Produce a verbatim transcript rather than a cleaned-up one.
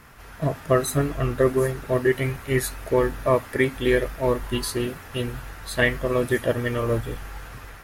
A person undergoing auditing is called a pre-clear or P C in Scientology terminology.